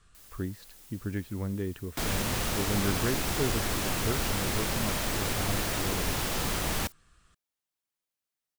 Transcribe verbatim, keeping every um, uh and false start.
priest, he predicted one day to a friend, will render great service to the church and will work much for God's glory.